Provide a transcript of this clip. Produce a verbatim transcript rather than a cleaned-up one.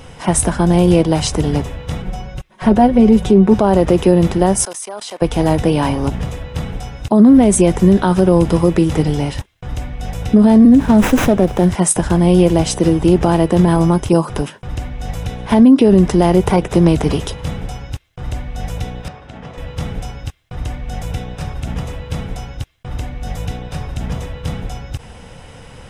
xəstəxanaya yerləşdirilib. Xəbər verir ki, bu barədə görüntülər sosial şəbəkələrdə yayılıb. Onun vəziyyətinin ağır olduğu bildirilir. Müğənninin hansı səbəbdən xəstəxanaya yerləşdirildiyi barədə məlumat yoxdur. Həmin görüntüləri təqdim edirik.